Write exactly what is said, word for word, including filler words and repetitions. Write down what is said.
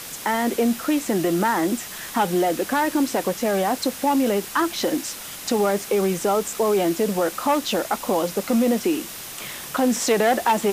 and increasing demand have led the CARICOM Secretariat to formulate actions towards a results-oriented work culture across the community. Considered as a